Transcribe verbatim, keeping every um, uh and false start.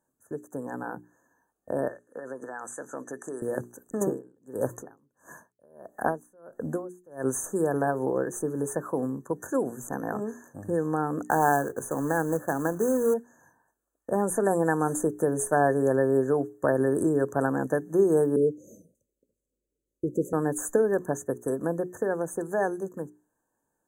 flyktingarna eh, över gränsen från Turkiet mm. till Grekland. Eh, alltså, då ställs hela vår civilisation på prov, känner jag. Mm. Hur man är som människa. Men det är ju än så länge när man sitter i Sverige eller i Europa eller i E U-parlamentet, det är ju utifrån ett större perspektiv. Men det prövas ju väldigt mycket